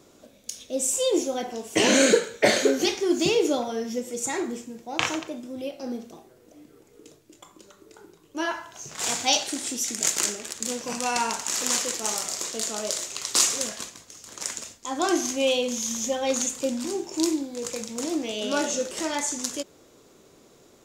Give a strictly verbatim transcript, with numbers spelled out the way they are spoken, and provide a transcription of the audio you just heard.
Et si je réponds faux, je jette le dé, genre je fais cinq, mais je me prends cinq têtes brûlées en même temps. Voilà. Et après, tout suicide. Donc on va commencer par préparer. Avant, je vais, je vais résister beaucoup les têtes brûlées, mais... Moi, je crains l'acidité.